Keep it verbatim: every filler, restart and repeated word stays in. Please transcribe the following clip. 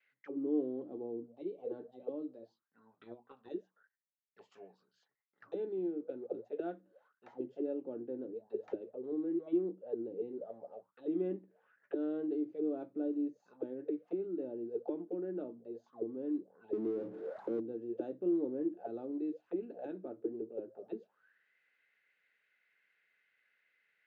to know about the energy loss this due to these stresses. Then you can consider this material contain with this dipole moment mu and in um, of element. And if you apply this magnetic field, there is a component of this moment linear, and there is dipole moment along this field and perpendicular to this